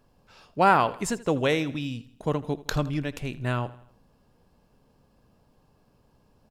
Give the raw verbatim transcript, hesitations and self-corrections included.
Wow, isn't the way we quote unquote communicate now